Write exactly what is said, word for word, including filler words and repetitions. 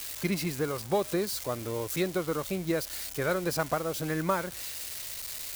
crisis de los botes, cuando cientos de rohingyas quedaron desamparados en el mar.